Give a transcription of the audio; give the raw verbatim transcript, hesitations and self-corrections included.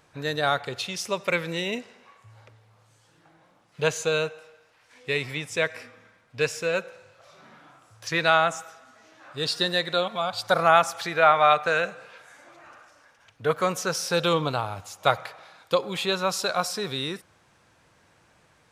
Mě nějaké číslo první? Deset. Je jich víc jak deset? Třináct. Ještě někdo má? čtrnáct přidáváte? Dokonce sedmnáct. Tak to už je zase asi víc.